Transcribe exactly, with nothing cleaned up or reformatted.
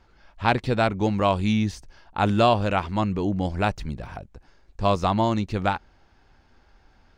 هر که در گمراهی است الله رحمان به او مهلت می‌دهد تا زمانی که و